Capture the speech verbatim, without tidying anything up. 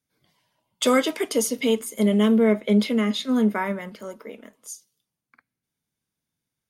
Georgia participates in a number of international environmental agreements.